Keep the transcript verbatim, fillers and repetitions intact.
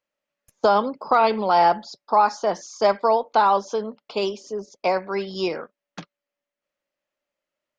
Some crime labs process several thousand cases every year.